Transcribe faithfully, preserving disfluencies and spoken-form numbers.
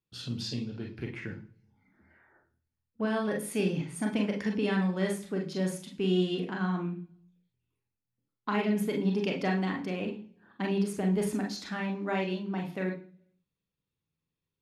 some seeing the big picture? Well, let's see. Something that could be on a list would just be um, items that need to get done that day. I need to spend this much time writing my third